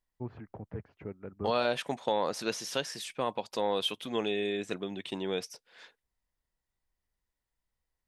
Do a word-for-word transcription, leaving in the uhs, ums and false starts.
aussi le contexte, tu vois, de l'album. Ouais, je comprends. C'est bah, c'est c'est vrai que c'est super important, euh, surtout dans les albums de Kanye West.